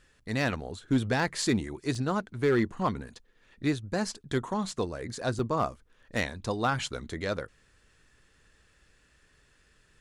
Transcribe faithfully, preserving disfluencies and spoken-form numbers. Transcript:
In animals whose back sinew is not very prominent, it is best to cross the legs as above and to lash them together.